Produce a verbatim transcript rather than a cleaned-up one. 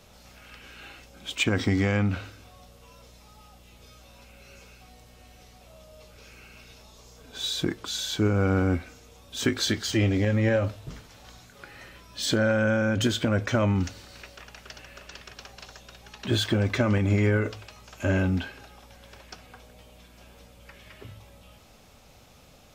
Let's check again. Six, uh, six sixteen again, yeah. So just gonna come, just gonna come in here and